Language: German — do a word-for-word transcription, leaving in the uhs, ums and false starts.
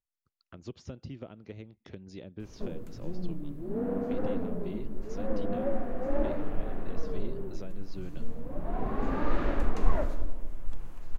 An Substantive angehängt können sie ein Besitzverhältnis ausdrücken. W D H W, sein Diener, W H N S W, seine Söhne.